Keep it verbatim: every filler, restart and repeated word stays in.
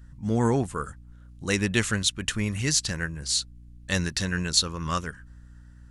Moreover, lay the difference between his tenderness and the tenderness of a mother.